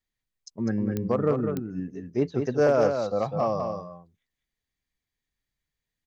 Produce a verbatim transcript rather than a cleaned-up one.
ومن بره ال- البيت وكده الصراحة.